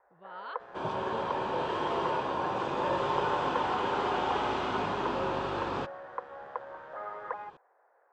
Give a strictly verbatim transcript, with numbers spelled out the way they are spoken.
वाह।